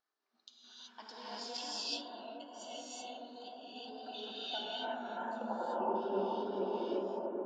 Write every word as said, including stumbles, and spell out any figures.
Andreas